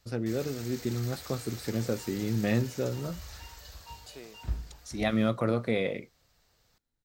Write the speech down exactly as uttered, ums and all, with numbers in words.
servidores así tienen unas construcciones así inmensas, ¿no? Sí. Sí, a mí me acuerdo que